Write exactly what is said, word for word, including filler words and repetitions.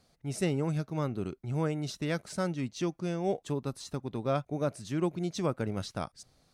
にせんよんひゃくまんドル、日本円にして約さんじゅういちおくえんを調達したことがごがつじゅうろくにち分かりました。